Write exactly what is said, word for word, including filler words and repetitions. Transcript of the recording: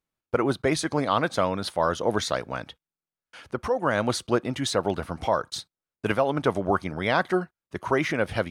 but it was basically on its own as far as oversight went. The program was split into several different parts: the development of a working reactor, the creation of heavy